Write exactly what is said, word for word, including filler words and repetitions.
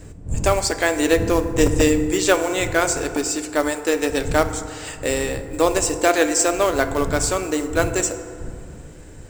Estamos acá en directo desde Villa Muñecas, específicamente desde el C A P S, eh, donde se está realizando la colocación de implantes